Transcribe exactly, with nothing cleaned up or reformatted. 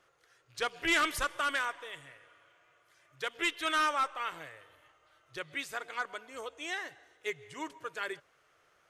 जब भी हम सत्ता में आते हैं, जब भी चुनाव आता है, जब भी सरकार बननी होती है, एक झूठ प्रचारित